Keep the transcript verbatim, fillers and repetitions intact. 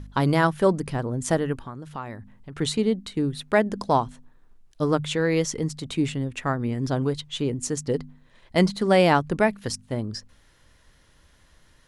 I now filled the kettle and set it upon the fire, and proceeded to spread the cloth, a luxurious institution of Charmian's on which she insisted, and to lay out the breakfast things.